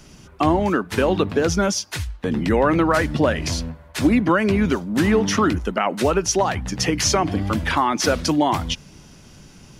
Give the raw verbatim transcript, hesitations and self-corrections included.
own, or build a business? Then you're in the right place. We bring you the real truth about what it's like to take something from concept to launch.